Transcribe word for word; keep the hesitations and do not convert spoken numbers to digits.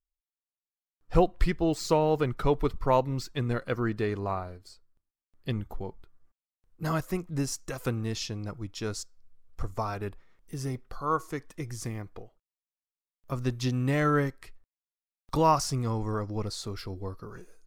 help people solve and cope with problems in their everyday lives. End quote. Now, I think this definition that we just provided is a perfect example of the generic glossing over of what a social worker is.